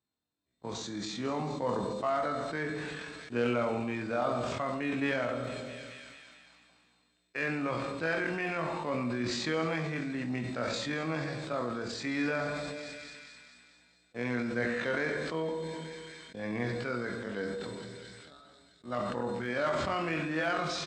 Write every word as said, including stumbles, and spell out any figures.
Oposición por parte de la unidad familiar en los términos, condiciones y limitaciones establecidas en el decreto, en este decreto. La propiedad familiar